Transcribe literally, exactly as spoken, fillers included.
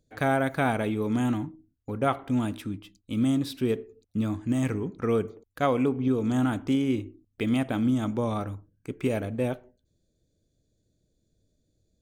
karakara yo meno odok tung acuc i main street nyo Nehru road ka olub yo meno atir pi mita mia aboro ki pyera adek.